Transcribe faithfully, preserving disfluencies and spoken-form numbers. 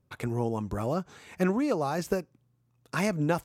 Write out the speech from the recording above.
rock and roll umbrella and realize that I have nothing